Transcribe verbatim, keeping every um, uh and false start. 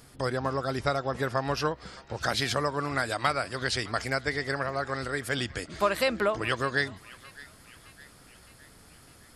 Podríamos localizar a cualquier famoso, pues casi solo con una llamada. Yo qué sé, imagínate que queremos hablar con el rey Felipe. Por ejemplo. Pues yo creo que...